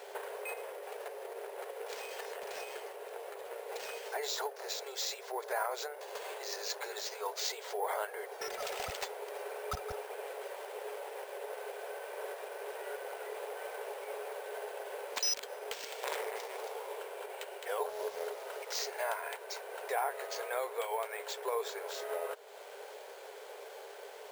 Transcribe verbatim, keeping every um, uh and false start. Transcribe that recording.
I just hope this new C four thousand is as good as the old C four hundred. Nope, it's not. Doc, it's a no-go on the explosives.